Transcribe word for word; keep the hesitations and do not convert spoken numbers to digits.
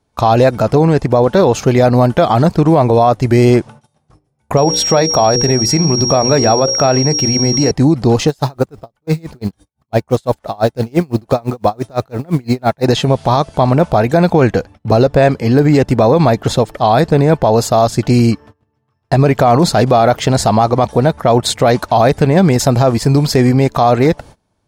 කාලයක් ගත වනු ඇති බවට ඕස්ට්‍රේලියානුවන්ට අනතුරු අඟවා තිබේ. ක්‍රවුඩ් ස්ට්‍රයික් ආයතනය විසින් මෘදුකාංග යාවත්කාලීන කිරීමේදී ඇති වූ දෝෂ සහගත තත්ත්වය හේතුවෙන් මයික්‍රොසොෆ්ට් ආයතනයේ මෘදුකාංග භාවිතා කරන මිලියන අටයි දශම පහක් පමණ පරිගණකවලට බලපෑම් එල්ල වී ඇති බව මයික්‍රොසොෆ්ට් ආයතනය පවසා සිටී. ඇමරිකානු සයිබර් ආරක්ෂණ සමාගමක් වන ක්‍රවුඩ් ස්ට්‍රයික් ආයතනය මේ සඳහා විසඳුම් සෙවීමේ කාර්යයේ